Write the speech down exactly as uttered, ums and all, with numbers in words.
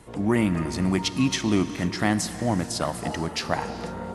Rings in which each loop can transform itself into a trap.